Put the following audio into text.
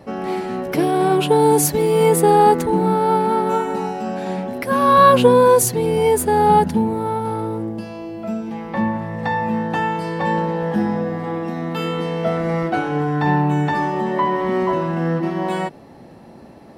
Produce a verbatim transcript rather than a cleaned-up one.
Car je suis à toi, car je suis à toi.